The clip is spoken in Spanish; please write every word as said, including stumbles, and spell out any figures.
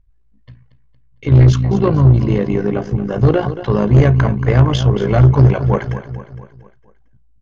El escudo nobiliario de la fundadora todavía campeaba sobre el arco de la puerta.